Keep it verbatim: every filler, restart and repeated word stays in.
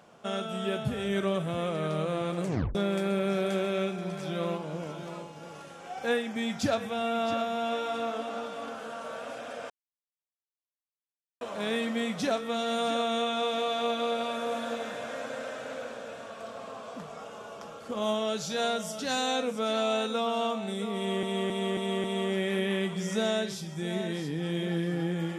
یه پیرهن جان ای بی کفن ای بی کفن کاش از کربلا میگذشتی